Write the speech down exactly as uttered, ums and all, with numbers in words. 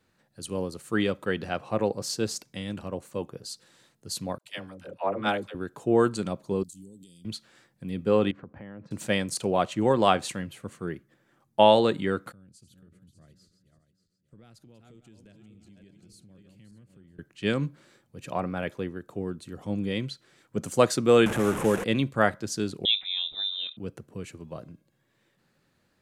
as well as a free upgrade to have Huddle Assist and Huddle Focus, the smart camera that automatically records and uploads your games, and the ability for parents and fans to watch your live streams for free, all at your current subscription price. For basketball coaches, that means you get the smart camera for your gym, which automatically records your home games, with the flexibility to record any practices or with the push of a button.